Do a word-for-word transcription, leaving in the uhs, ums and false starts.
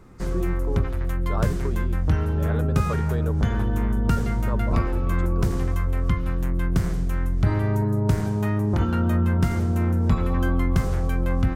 Swing code జారిపోయి నేల మీద పడిపోయినప్పుడు ఎంత బాగా అనిపించిందో.